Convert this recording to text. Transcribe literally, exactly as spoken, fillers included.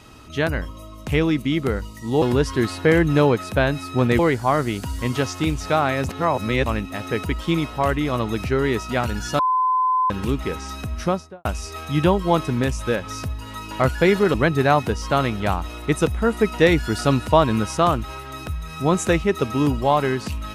Jenner, Hailey Bieber, Laura Lister spared no expense when they Lori Harvey and Justine Skye as Carl made on an epic bikini party on a luxurious yacht in Sun and Lucas. Trust us, you don't want to miss this. Our favorite rented out this stunning yacht. It's a perfect day for some fun in the sun. Once they hit the blue waters,